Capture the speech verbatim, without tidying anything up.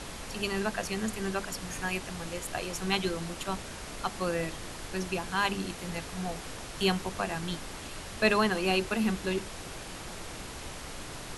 Si tienes vacaciones, tienes vacaciones, nadie te molesta y eso me ayudó mucho a poder pues viajar y, y tener como tiempo para mí. Pero bueno, y ahí por ejemplo